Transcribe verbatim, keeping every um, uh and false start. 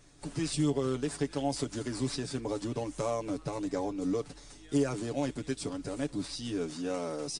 Coupé sur euh, les fréquences du réseau C F M Radio dans le Tarn, Tarn et Garonne, Lot et Aveyron, et peut-être sur Internet aussi euh, via